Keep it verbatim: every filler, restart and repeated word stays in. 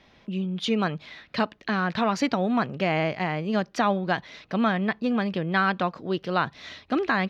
原住民及啊托勒斯島民嘅誒呢個州嘅，咁啊英文叫 Nardok Week 啦。咁但係